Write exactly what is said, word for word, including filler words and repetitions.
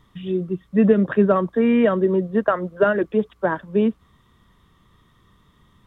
j'ai décidé de me présenter en deux mille dix-huit en me disant le pire qui peut arriver,